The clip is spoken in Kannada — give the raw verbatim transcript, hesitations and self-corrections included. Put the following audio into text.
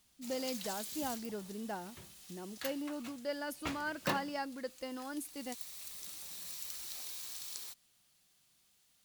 ಬೆಲೆ ಜಾಸ್ತಿ ಆಗಿರೋದ್ರಿಂದ ನಮ್ ಕೈಲಿರೋ ದುಡ್ಡೆಲ್ಲ ಸುಮಾರ್ ಖಾಲಿ ಆಗ್ಬಿಡತ್ತೇನೋ ಅನ್ಸ್ತಿದೆ.